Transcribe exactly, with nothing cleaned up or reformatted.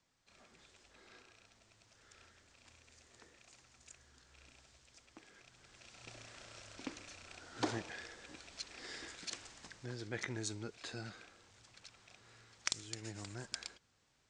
Right. There's a mechanism that uh, I'll zoom in on that.